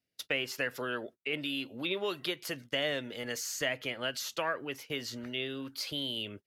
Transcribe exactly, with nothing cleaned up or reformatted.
space there for Indy. We will get to them in a second. Let's start with his new team.